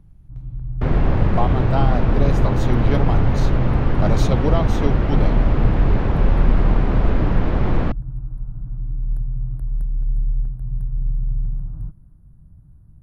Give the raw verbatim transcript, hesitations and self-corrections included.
Va matar a tres dels seus germans per assegurar el seu poder.